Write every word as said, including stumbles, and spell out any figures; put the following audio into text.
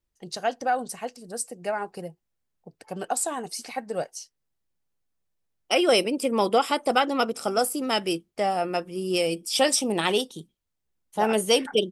انشغلت بقى وانسحلت في دراسه الجامعه وكده. كنت كان مأثر على نفسيتي لحد دلوقتي. ايوه يا بنتي، الموضوع حتى بعد ما بتخلصي ما بت ما بيتشالش من عليكي. لا فاهمه ازاي؟